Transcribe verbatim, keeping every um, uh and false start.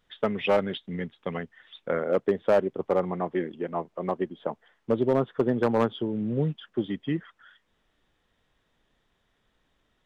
estamos já neste momento também uh, a pensar e a preparar uma nova, a nova, a nova edição. Mas o balanço que fazemos é um balanço muito positivo.